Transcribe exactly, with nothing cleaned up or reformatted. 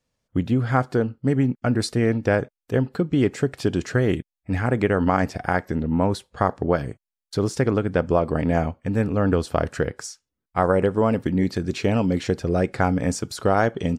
We do have to maybe understand that there could be a trick to the trade and how to get our mind to act in the most proper way. So let's take a look at that blog right now and then learn those five tricks. All right, everyone, if you're new to the channel, make sure to like, comment, and subscribe. And